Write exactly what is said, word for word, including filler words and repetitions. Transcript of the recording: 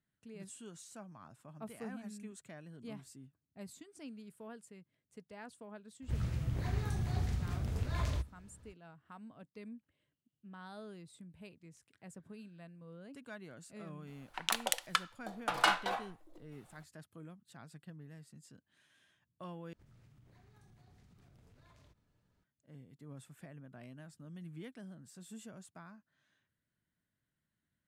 Det betyder så meget for ham. Det er jo hende, hans livs kærlighed, ja. Må man sige. Og jeg synes egentlig, i forhold til, til deres forhold, der synes jeg, at fremstiller ham og dem meget øh, sympatisk, altså på en eller anden måde. Ikke? Det gør de også. Øhm. Og, øh, og det, altså prøv at høre, det dækkede øh, faktisk deres bryllup, Charles og Camilla i sin tid. Og øh, øh, det var også forfærdeligt med Diana og sådan noget, men i virkeligheden, så synes jeg også bare,